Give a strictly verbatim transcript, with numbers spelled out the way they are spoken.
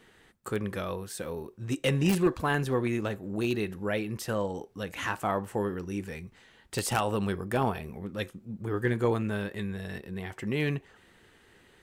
couldn't go. So the and these were plans where we like waited right until like half hour before we were leaving to tell them we were going. Like we were going to go in the in the in the afternoon.